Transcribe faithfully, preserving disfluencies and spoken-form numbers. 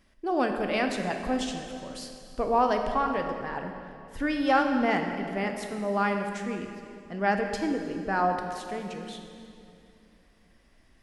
No one could answer that question, of course, but while they pondered the matter, three young men advanced from the line of trees and rather timidly bowed to the strangers.